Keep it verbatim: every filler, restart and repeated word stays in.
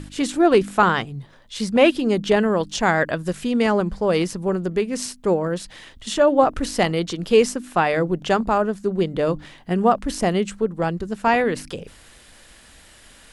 She's really fine. She's making a general chart of the female employees of one of the biggest stores to show what percentage, in case of fire, would jump out of the window and what percentage would run to the fire escape.